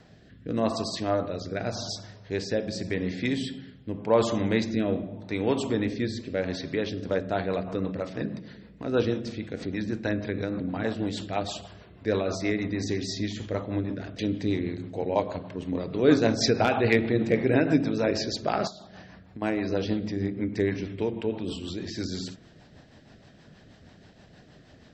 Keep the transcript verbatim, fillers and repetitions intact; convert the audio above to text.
E Nossa Senhora das Graças recebe esse benefício. No próximo mês tem, tem outros benefícios que vai receber, a gente vai estar relatando para frente, mas a gente fica feliz de estar entregando mais um espaço de lazer e de exercício para a comunidade. A gente coloca para os moradores, a ansiedade de repente é grande de usar esse espaço, mas a gente interditou todos esses espaços.